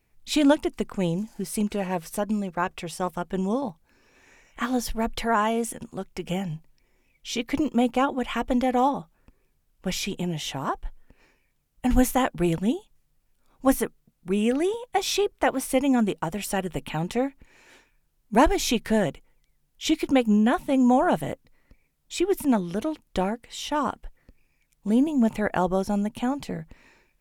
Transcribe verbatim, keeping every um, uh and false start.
She looked at the queen, who seemed to have suddenly wrapped herself up in wool. Alice rubbed her eyes and looked again. She couldn't make out what happened at all. Was she in a shop? And was that really? Was it really a sheep that was sitting on the other side of the counter? Rub as she could, she could make nothing more of it. She was in a little dark shop, leaning with her elbows on the counter,